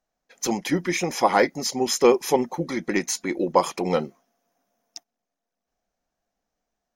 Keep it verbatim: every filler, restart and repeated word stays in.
Zum typischen Verhaltensmuster von Kugelblitzbeobachtungen.